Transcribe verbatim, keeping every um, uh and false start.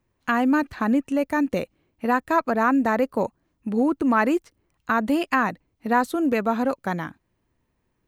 ᱟᱭᱢᱟ ᱛᱷᱟᱹᱱᱤᱛ ᱞᱮᱠᱟᱱᱛᱮ ᱨᱟᱠᱟᱵ ᱨᱟᱱ ᱫᱟᱨᱮ ᱠᱚ ᱵᱷᱩᱛ ᱢᱟᱹᱨᱤᱪ, ᱟᱫᱷᱮ ᱟᱨ ᱨᱟᱹᱥᱩᱱ ᱵᱮᱣᱦᱟᱨᱚᱜ ᱠᱟᱱᱟ ᱾